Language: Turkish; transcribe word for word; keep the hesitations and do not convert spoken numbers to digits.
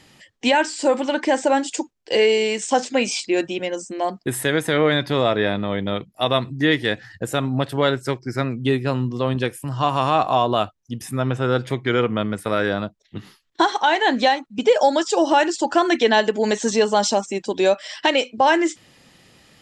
Diğer serverlara kıyasla bence çok e, saçma işliyor diyeyim en azından. E, seve seve oynatıyorlar yani oyunu. Adam diyor ki e sen maçı bu halde soktuysan geri kalanında da oynayacaksın. Ha ha ha ağla gibisinden mesajları çok görüyorum ben mesela yani. Hah, aynen, yani bir de o maçı o hale sokan da genelde bu mesajı yazan şahsiyet oluyor. Hani bahanesi